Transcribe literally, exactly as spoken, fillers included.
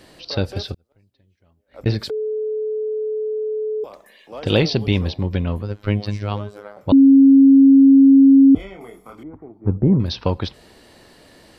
surface of the printing drum is exposed. The laser beam is moving over the printing drum while the beam is focused.